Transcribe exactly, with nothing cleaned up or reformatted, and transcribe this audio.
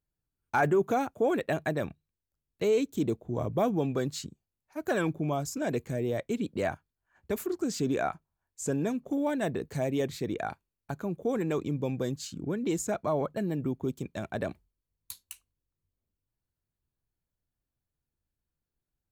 A doka kowane ɗan adam ɗaya yake da kowa babu bambanci, hakanan kuma suna da kariya iri ɗaya ta fuskar shari'a, sannan kowa na da kariyar shari'a a kan kowane nau'in bambanci wanda ya saɓa wa waɗannan dokokin ɗan adam.